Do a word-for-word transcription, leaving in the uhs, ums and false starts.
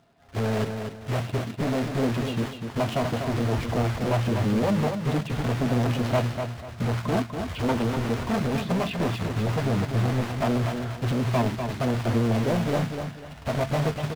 jakie ile, ile dzieci ma szansę pójść do szkoły właśnie z milion, bo dzieci, które pójdą na przykład do szkół, czy mogą iść do szkół, bo już są na świecie, nie powiemy, to mamy w stanie, jeżeli są w stanie stabilnego, że tak naprawdę